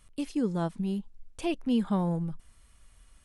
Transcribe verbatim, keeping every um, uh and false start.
If you love me, take me home.